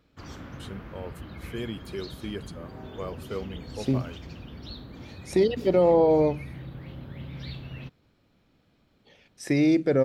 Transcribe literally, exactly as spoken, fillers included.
of fairy tale theatre while filming Popeye. Sí, sí pero... Sí, pero